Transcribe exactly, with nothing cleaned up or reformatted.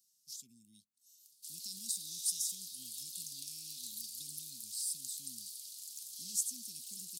selon lui, notamment son obsession pour le vocabulaire et les demandes de censure. Il estime que la politique